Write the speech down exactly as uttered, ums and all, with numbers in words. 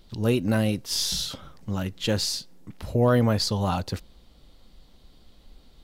late nights, like just pouring my soul out to